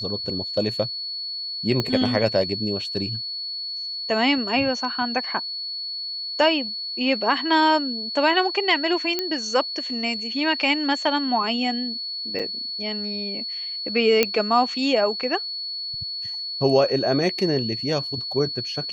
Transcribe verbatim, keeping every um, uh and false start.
المحافظات المختلفة، يمكن امم حاجة تعجبني واشتريها. تمام، ايوه صح، عندك حق. طيب يبقى احنا، طب احنا ممكن نعمله فين بالظبط في النادي؟ في مكان مثلا معين ب... يعني بيتجمعوا فيه او كده؟ هو الأماكن اللي فيها فود كورت بشكل